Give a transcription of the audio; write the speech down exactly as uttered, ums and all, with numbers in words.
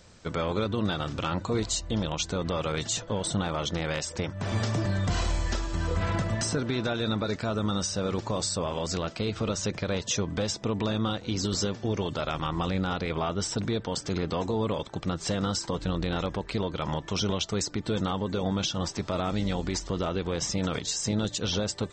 U Beogradu Nenad Branković i Miloš Teodorović. Ovo su najvažnije vesti. Srbi dalje na barikadama na severu Kosova. Vozila Kejfora se kreću bez problema, izuzev u Rudarama. Malinari i vlada Srbije postigli dogovor, otkupna cena sto dinara po kilogramu. Tužilaštvo ispituje navode o umešanosti Paravinja u ubistvo Dade Vujasinović. Sinoć žestok